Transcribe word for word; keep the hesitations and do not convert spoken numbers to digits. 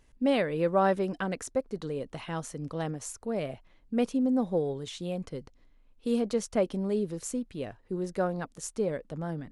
Mary, arriving unexpectedly at the house in Glamis Square, met him in the hall as she entered. He had just taken leave of Sepia, who was going up the stair at the moment.